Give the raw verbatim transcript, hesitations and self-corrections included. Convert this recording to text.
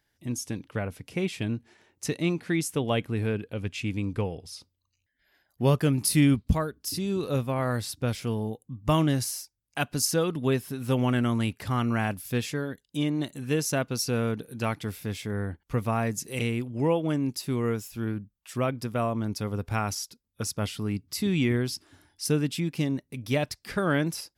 instant gratification to increase the likelihood of achieving goals. Welcome to part two of our special bonus episode with the one and only Conrad Fisher. In this episode, Doctor Fisher provides a whirlwind tour through drug development over the past, especially two years, so that you can get current